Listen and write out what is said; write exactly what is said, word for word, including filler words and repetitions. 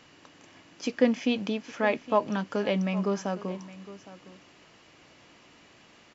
Chicken Feet Deep Fried Pork Knuckle and Mango Sago